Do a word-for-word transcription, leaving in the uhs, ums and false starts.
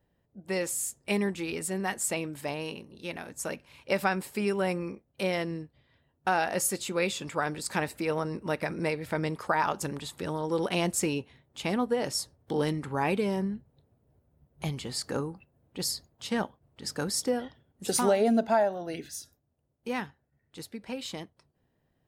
this energy is in that same vein. You know, it's like if I'm feeling in uh, a situation where I'm just kind of feeling like I'm, maybe if I'm in crowds and I'm just feeling a little antsy, channel this, blend right in and just go, just chill, just go still. It's just fine. Lay in the pile of leaves. Yeah. Just be patient.